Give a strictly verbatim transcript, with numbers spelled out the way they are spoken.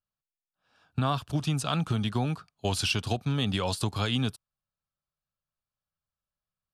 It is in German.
Nach Putins Ankündigung, russische Truppen in die Ostukraine